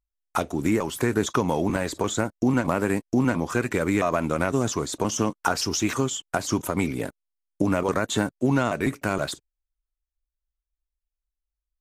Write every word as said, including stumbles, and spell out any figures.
Acudí a ustedes como una esposa, una madre, una mujer que había abandonado a su esposo, a sus hijos, a su familia. Una borracha, una adicta a las